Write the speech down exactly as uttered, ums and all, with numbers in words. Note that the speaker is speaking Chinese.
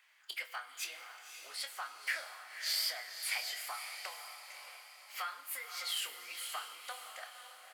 一个房间，我是房客，神才是房东。房子是属于房东的，